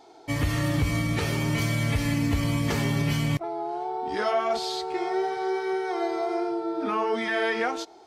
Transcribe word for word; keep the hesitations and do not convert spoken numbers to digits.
Your skin, oh yeah, your